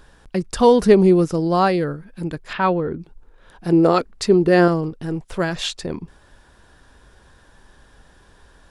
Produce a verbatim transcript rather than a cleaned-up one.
I told him he was a liar and a coward, and knocked him down and thrashed him.